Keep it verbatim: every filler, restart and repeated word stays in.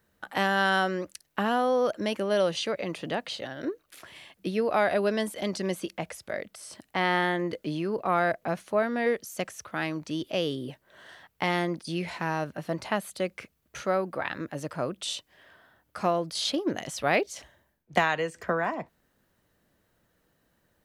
Um, I'll make a little short introduction. You are a women's intimacy expert, and you are a former sex crime D A, and you have a fantastic program as a coach called Shameless, right? That is correct.